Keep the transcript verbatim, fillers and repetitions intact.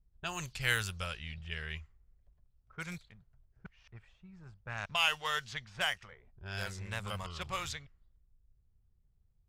No one cares about you, Jerry. Couldn't... If she's as bad... My words exactly. Um, There's never much... Supposing...